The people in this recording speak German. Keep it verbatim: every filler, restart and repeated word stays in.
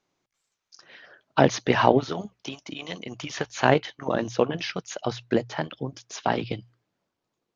Als Behausung dient ihnen in dieser Zeit nur ein Sonnenschutz aus Blättern und Zweigen.